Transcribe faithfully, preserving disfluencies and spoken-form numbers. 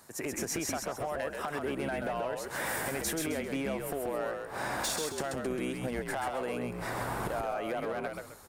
It's, it's a Seasucker Hornet, one hundred eighty-nine dollars, and it's really ideal for short-term duty when you're traveling. Uh, you got to rent a